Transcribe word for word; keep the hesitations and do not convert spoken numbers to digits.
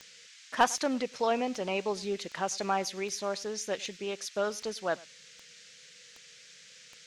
Custom deployment enables you to customize resources that should be exposed as web.